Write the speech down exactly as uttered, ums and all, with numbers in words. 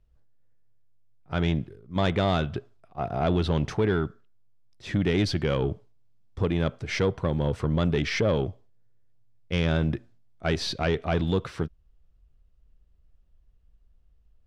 I mean, my God, I, I was on Twitter two days ago putting up the show promo for Monday's show, and I, I, I look for